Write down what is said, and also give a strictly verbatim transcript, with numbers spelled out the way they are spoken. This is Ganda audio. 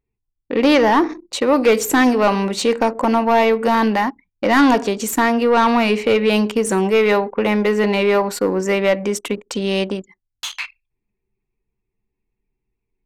Lira kibuga ekisangibwa mu bukiikakkono bwa Uganda era nga kye kisangibwamu ebifo eby'enkizo ng'ebyobukulembeze n'ebyobusuubuzi ebya disitulikiti y'e Lira.